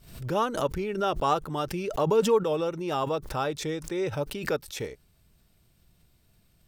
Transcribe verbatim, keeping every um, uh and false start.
અફઘાન અફીણના પાકમાંથી અબજો ડોલરની આવક થાય છે તે હકીકત છે.